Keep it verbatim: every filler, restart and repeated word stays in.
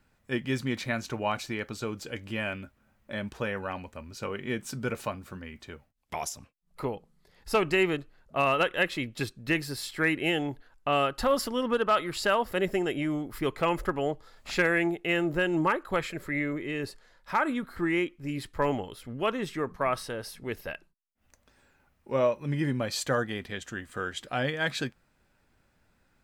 it gives me a chance to watch the episodes again and play around with them. So it's a bit of fun for me too. Awesome. Cool. So David, uh, that actually just digs us straight in. Uh, tell us a little bit about yourself, anything that you feel comfortable sharing. And then my question for you is, how do you create these promos? What is your process with that? Well, let me give you my Stargate history first. I actually